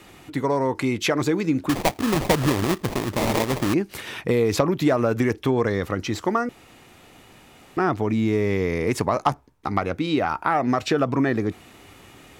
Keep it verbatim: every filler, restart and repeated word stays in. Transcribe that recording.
tutti coloro che ci hanno seguiti in questa prima stagione, qui. E saluti al direttore Francesco Man Napoli e insomma a, a Maria Pia, a Marcella Brunelli che